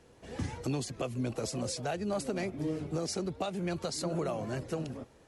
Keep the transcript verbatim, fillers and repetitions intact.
não se pavimentação na cidade, e nós também lançando pavimentação rural, né? Então,